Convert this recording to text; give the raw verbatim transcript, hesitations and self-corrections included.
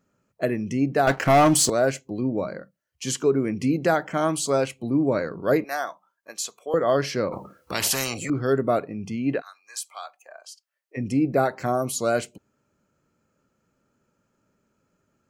at Indeed.com slash Blue Wire. Just go to Indeed.com slash Blue Wire right now and support our show by saying you heard about Indeed on this podcast. Indeed.com slash Blue Wire.